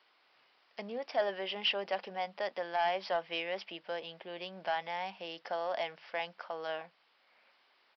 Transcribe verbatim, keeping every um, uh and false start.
A new television show documented the lives of various people, including Bana Haykal and Frank Kohler.